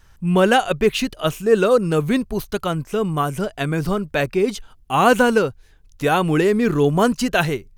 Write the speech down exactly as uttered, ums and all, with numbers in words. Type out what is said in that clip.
मला अपेक्षित असलेलं नवीन पुस्तकांचं माझं अॅमेझॉन पॅकेज आज आलं त्यामुळे मी रोमांचित आहे.